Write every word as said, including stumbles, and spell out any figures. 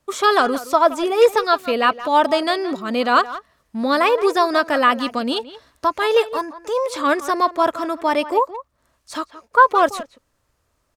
कौशलहरू सजिलैसँग फेला पर्दैनन् भनेर मलाई बुझाउनका लागि पनि तपाईँले अन्तिम क्षणसम्म पर्खनुपरेको? छक्क पर्छु।